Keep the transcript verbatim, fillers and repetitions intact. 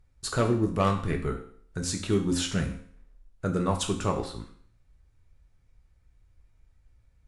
was covered with brown paper and secured with string, and the knots were troublesome.